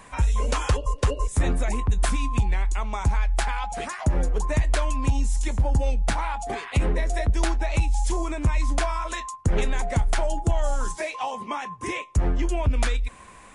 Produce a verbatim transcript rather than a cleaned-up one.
Since I hit the T V now, I'm a hot topic. But that don't mean Skipper won't pop it. Ain't that that dude with the H two and a nice wallet? And I got four words, stay off my dick. You wanna make it